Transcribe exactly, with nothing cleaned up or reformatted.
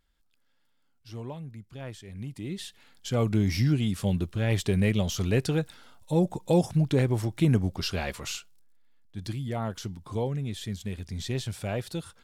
Zolang die prijs er niet is, zou de jury van de Prijs der Nederlandse Letteren ook oog moeten hebben voor kinderboekenschrijvers. De driejaarlijkse bekroning is sinds negentien zesenvijftig